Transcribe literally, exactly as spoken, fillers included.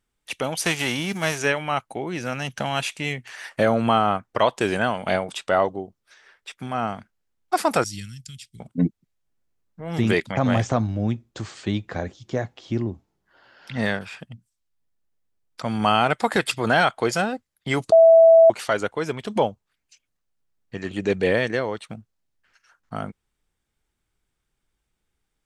Tipo, é um C G I, mas é uma coisa, né? Então acho que é uma prótese, né? É um, tipo, é algo, tipo uma, uma fantasia, né? Então, tipo, vamos Tem, ver como é tá, que vai. mas tá muito feio, cara. O que que é aquilo? É, achei. Tomara, porque, tipo, né? A coisa. E o p- que faz a coisa é muito bom. Ele é de D B L, ele é ótimo. Ah,